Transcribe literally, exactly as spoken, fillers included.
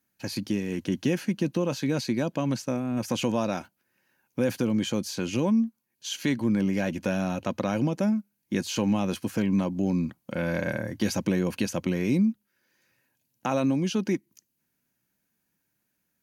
χάσει και, και κέφι και τώρα σιγά σιγά πάμε στα, στα σοβαρά. Δεύτερο μισό της σεζόν, σφίγγουν λιγάκι τα, τα πράγματα για τις ομάδες που θέλουν να μπουν ε, και στα play-off και στα play-in, αλλά νομίζω ότι